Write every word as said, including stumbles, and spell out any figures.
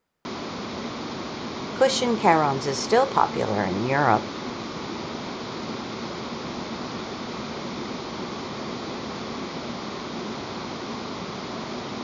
Cushion Caroms is still popular in Europe.